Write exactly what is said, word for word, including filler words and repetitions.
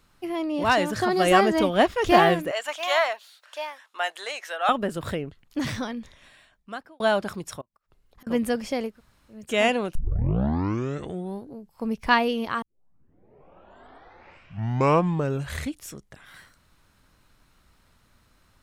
וואי, איזו חוויה מטורפת, איזה כיף. כן. מדליק, זה לא הרבה זוכים. נכון. מה קורא אותך מצחוק? הבן זוג שלי. כן, הוא קומיקאי. מה מלחיץ אותך?